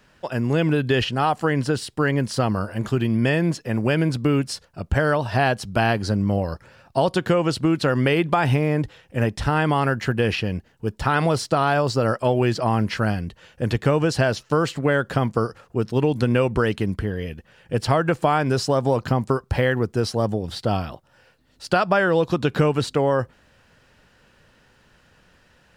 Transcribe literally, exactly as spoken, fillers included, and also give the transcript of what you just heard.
and limited edition offerings this spring and summer, including men's and women's boots, apparel, hats, bags, and more. Altacovis boots are made by hand in a time-honored tradition with timeless styles that are always on trend. And Tecovas has first wear comfort with little to no break-in period. It's hard to find this level of comfort paired with this level of style. Stop by your local Tecovas store